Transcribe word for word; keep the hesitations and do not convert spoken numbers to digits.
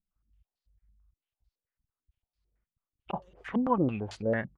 あ、そうなんですね。